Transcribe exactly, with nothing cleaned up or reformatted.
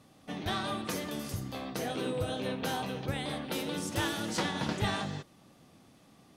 Mountains, tell the world about the brand new style.